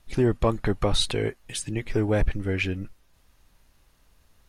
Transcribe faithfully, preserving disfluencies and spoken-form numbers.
Nuclear Bunker Buster is the nuclear weapon version.